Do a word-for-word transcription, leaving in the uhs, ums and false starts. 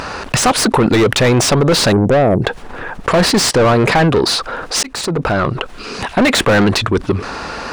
Subsequently obtained some of the same brand, Price's Stearine candles, six to the pound, and experimented with them.